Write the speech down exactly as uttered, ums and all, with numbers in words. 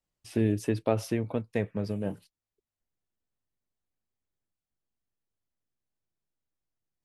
Cê- Vocês passeiam quanto tempo, mais ou menos?